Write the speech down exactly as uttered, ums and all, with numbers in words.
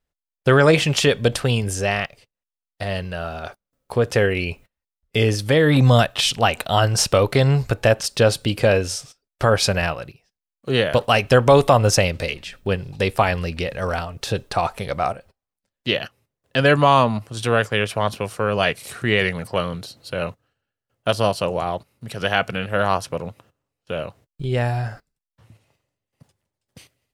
the relationship between Zach and uh, Qatari is very much like unspoken, but that's just because personality. Yeah. But like they're both on the same page when they finally get around to talking about it. Yeah. And their mom was directly responsible for like creating the clones. So that's also wild because it happened in her hospital. So yeah.